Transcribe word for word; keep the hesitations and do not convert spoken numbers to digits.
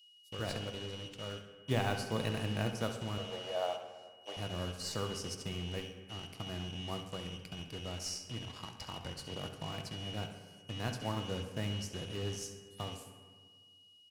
for right. somebody with an H R. Yeah, absolutely, and and that's that's one of the uh, we had our services team. They uh, come in monthly and kind of give us you know hot topics with our clients and like that. And that's one of the things that is of